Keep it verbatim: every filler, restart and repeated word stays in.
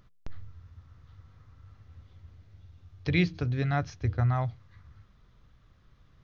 триста двенадцатый канал